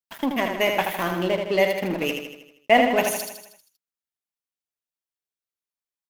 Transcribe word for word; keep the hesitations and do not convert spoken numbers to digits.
Angharddeb a chan ledled Cymru, fel gwest